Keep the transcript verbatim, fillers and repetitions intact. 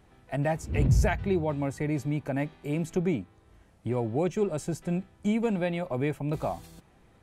And that's exactly what Mercedes Me Connect aims to be, your virtual assistant even when you're away from the car.